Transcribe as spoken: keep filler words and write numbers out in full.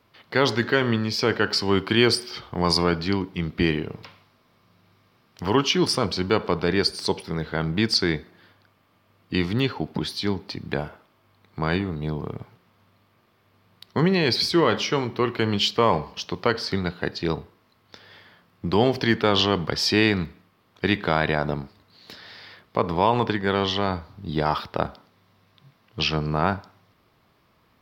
Каждый камень, неся как свой крест, возводил империю. Вручил сам себя под арест собственных амбиций и в них упустил тебя, мою милую. У меня есть все, о чем только мечтал, что так сильно хотел. Дом в три этажа, бассейн, река рядом. Подвал на три гаража, яхта, жена.